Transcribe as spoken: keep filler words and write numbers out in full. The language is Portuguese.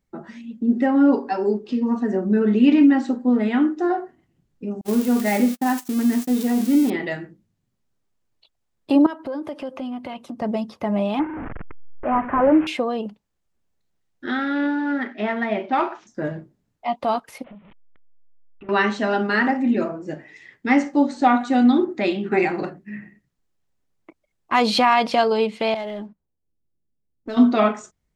Então, eu, o que eu vou fazer? O meu lírio e minha suculenta, eu vou jogar eles pra cima nessa jardineira. E uma planta que eu tenho até aqui também, que também é, é a calanchoe. Ah, ela é tóxica? É tóxica. Eu acho ela maravilhosa. Mas por sorte eu não tenho ela. A jade, a aloe vera. São tóxicas